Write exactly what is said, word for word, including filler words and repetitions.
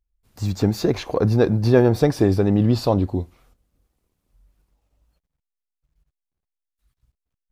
dix-huitième siècle, je crois. dix-neuvième siècle, c'est les années mille huit cents, du coup.